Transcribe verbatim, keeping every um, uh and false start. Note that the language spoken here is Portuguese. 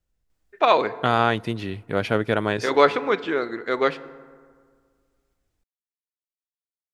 Power. Ah, entendi. Eu achava que era mais. Eu gosto muito de Angra. Eu gosto.